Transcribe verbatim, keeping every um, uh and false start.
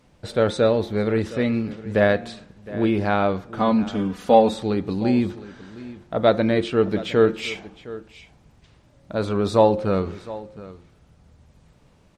ourselves with everything that we have come to falsely believe about the nature of the church as a result of